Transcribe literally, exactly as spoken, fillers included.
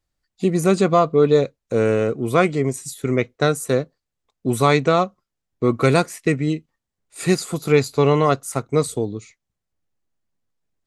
Ki biz acaba böyle e, uzay gemisi sürmektense uzayda böyle galakside bir fast food restoranı açsak nasıl olur?